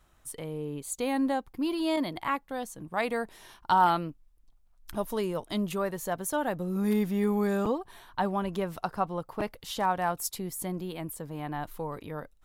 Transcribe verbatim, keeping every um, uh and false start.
She's a stand-up comedian and actress and writer. Um, hopefully you'll enjoy this episode. I believe you will. I want to give a couple of quick shout-outs to Cindy and Savannah for your